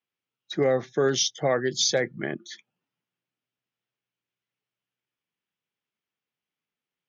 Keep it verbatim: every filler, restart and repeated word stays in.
to our first target segment.